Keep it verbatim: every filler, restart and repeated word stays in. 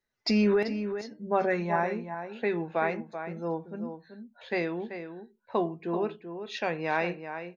Diwint, moreau, rhywfaint, ddwfn, rhyw, powdwr, sioeau.